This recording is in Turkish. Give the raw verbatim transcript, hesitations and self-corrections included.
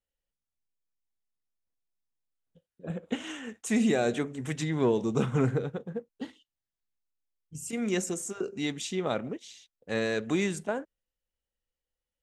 Tüh ya, çok ipucu gibi oldu, doğru. İsim yasası diye bir şey varmış. Ee, bu yüzden